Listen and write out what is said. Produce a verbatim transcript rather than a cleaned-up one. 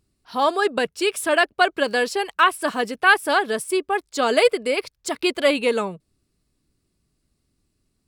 हम ओहि बच्चीक सड़क पर प्रदर्शन आ सहजतासँ रस्सी पर चलैत देखि चकित रहि गेलहुँ।